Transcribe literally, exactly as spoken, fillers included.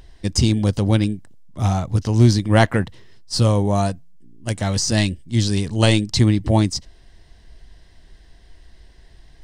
a team with a winning, uh, with a losing record. So, uh, like I was saying, usually laying too many points